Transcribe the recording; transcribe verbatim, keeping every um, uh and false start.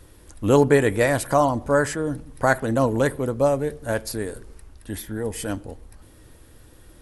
A little bit of gas column pressure, practically no liquid above it, that's it. Just real simple.